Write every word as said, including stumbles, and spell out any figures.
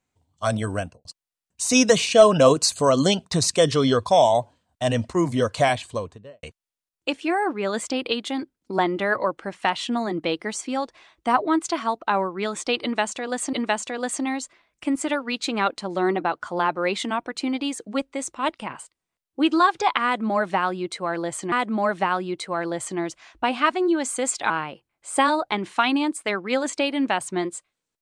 on your rentals. See the show notes for a link to schedule your call and improve your cash flow today. If you're a real estate agent, lender, or professional in Bakersfield that wants to help our real estate investor listen investor listeners, consider reaching out to learn about collaboration opportunities with this podcast. We'd love to add more value to our listeners, add more value to our listeners by having you assist I sell and finance their real estate investments